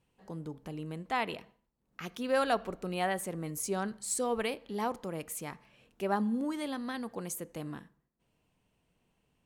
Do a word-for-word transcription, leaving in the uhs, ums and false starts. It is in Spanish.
conducta alimentaria. Aquí veo la oportunidad de hacer mención sobre la ortorexia, que va muy de la mano con este tema.